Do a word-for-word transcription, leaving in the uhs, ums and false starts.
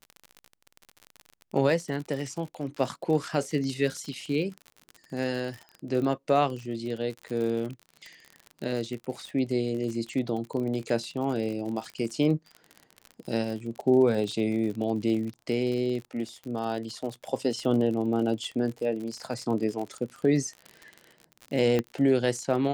Ouais, c'est intéressant qu'on parcours assez diversifié. Heu, de ma part, je dirais que, heu, j'ai poursuivi des les études en communication et en marketing. Heu, du coup, heu, j'ai eu mon D U T plus ma licence professionnelle en management et administration des entreprises et plus récemment